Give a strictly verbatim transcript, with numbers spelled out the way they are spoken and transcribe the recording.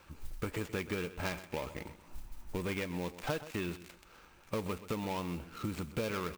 because they're good at pass blocking? Will they get more touches over someone who's a better